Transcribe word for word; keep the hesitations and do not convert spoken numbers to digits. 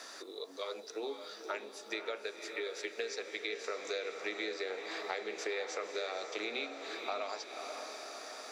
gone through, and they got the fitness certificate from their previous, I mean, from the clinic or hospital.